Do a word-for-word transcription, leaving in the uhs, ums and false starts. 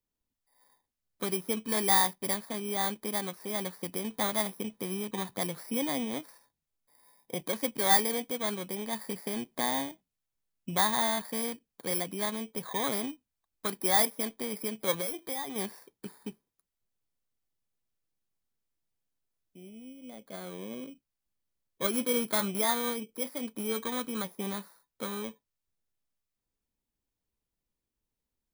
Por ejemplo, la esperanza de vida antes era, no sé, a los setenta, ahora la gente vive como hasta los cien años. Entonces probablemente cuando tengas sesenta vas a ser relativamente joven, porque va a haber gente de ciento veinte años. Sí, la acabó. Oye, pero he cambiado, ¿en qué sentido? ¿Cómo te imaginas todo?